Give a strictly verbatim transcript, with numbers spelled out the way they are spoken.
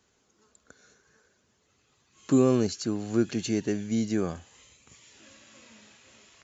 полностью выключи это видео